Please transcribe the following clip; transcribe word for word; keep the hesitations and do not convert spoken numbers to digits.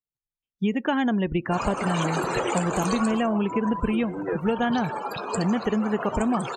எதுக்காக நம்மளை இப்படி காப்பாத்தினாங்க? அவங்க தம்பி மேல அவங்களுக்கு இருந்து பிரியம் இவ்வளவுதானா? கண்ணை திறந்ததுக்கு அப்புறமா